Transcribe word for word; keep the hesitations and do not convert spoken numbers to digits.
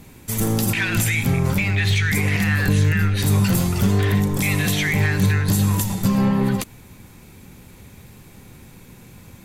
Because the industry has no soul. Industry has no soul.